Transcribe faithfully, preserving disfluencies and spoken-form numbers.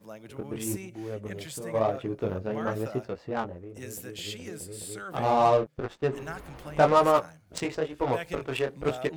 language. What we see interesting about Martha is that she is serving and not complaining. Ta máma si snaží pomoct, protože prostě